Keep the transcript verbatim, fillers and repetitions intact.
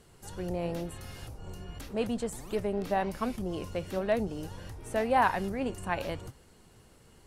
screenings, maybe just giving them company if they feel lonely. So yeah, I'm really excited.